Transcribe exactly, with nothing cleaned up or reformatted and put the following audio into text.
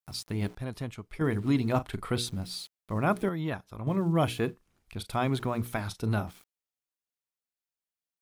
the penitential period leading up to Christmas. But we're not there yet. I don't want to rush it because time is going fast enough.